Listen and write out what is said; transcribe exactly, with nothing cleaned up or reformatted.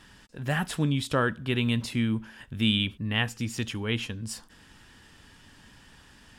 That's when you start getting into the nasty situations.